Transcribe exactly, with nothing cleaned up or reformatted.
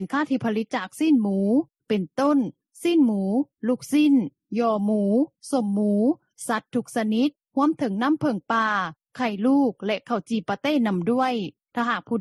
ค้าที่ผลิตจากสิ้นหมูเป็นต้นสิ้นหมูลูกสิ้นย่อหมูสมหมูสัตว์ทุกชนิดรวมถึงน้ำผึ้งป่าไข่ลูกและข้าวจีปาเต้นำด้วยถ้าหากผู้